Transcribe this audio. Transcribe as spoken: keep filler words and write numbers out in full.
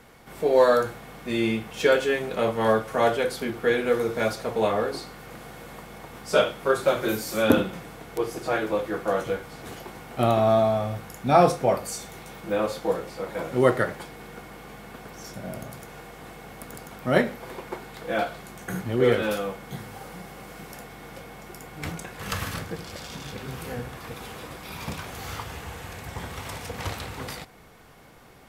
for the judging of our projects we've created over the past couple hours. So, first up is Sven. What's the title of your project? Uh, Now Sports. Now Sports, okay. The workout. So, all right? Yeah. Here we go. Now.